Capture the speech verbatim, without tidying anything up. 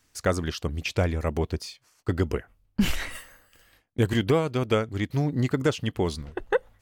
сказывали, что мечтали работать в ка гэ бэ. Я говорю, да, да, да. Говорит, ну, никогда ж не поздно.